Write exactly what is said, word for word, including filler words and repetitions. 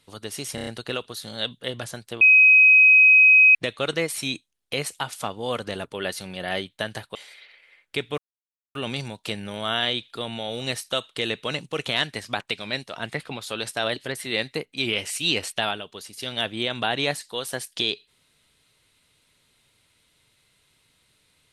Vos decís, siento que la oposición es, es bastante de acuerdo si es a favor de la población. Mira, hay tantas cosas que por lo mismo que no hay como un stop que le ponen, porque antes, va, te comento, antes como solo estaba el presidente y eh, sí estaba la oposición, habían varias cosas que